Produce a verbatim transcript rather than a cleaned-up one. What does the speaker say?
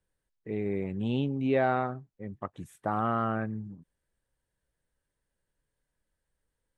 eh, en India, en Pakistán,